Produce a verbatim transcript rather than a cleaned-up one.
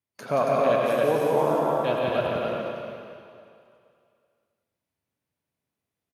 Cup at Four Farm Athletic.